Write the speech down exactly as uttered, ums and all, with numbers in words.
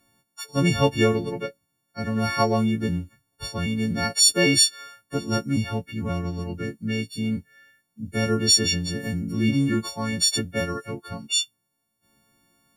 Let me help you out a little bit. I don't know how long you've been playing in that space, but let me help you out a little bit, making better decisions and leading your clients to better outcomes.